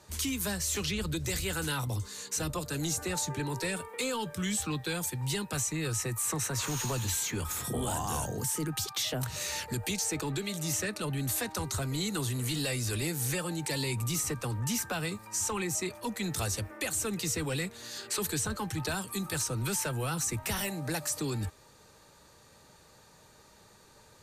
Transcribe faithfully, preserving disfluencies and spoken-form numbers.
Qui va surgir de derrière un arbre? Ça apporte un mystère supplémentaire et en plus, l'auteur fait bien passer cette sensation, tu vois, de sueur froide. Wow, c'est le pitch. Le pitch, c'est qu'en deux mille dix-sept, lors d'une fête entre amis, dans une villa isolée, Veronica Lake, dix-sept ans, disparaît sans laisser aucune trace. Il n'y a personne qui sait où elle est, sauf que cinq ans plus tard, une personne veut savoir, c'est Karen Blackstone.